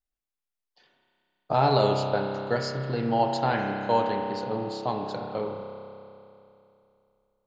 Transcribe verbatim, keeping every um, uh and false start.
Barlow spent progressively more time recording his own songs at home.